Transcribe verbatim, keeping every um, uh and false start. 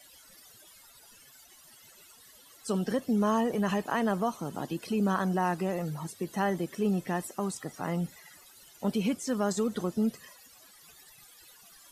Zum dritten Mal innerhalb einer Woche war die Klimaanlage im Hospital de Clínicas ausgefallen und die Hitze war so drückend,